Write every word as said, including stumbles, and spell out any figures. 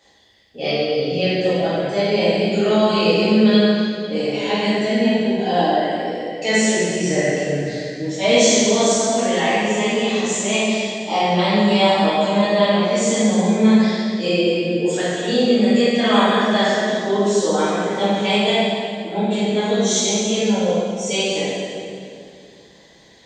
يعني هي بتبقى بالتالي يا هجرة يا إما آآ حاجة تانية بتبقى كسر الفيزا، لكن ما فيهاش اللي هو السفر العادي زي حاساه ألمانيا أو كندا، باحس إن هُم آآ بيبقوا فاتحين إنّك أنت لو عملت أخدت كورس وعملت كام حاجة، ممكن تاخد الشنجن وتسافر.